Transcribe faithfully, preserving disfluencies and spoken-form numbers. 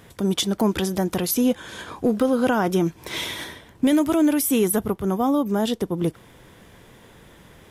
помічником президента Росії у Белграді. Міноборони Росії запропонувало обмежити публікацію